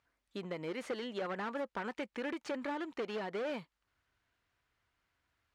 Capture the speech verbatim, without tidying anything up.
இந்த நெரிசலில் எவனாவது பணத்தை திருடிச் சென்றாலும் தெரியாதே.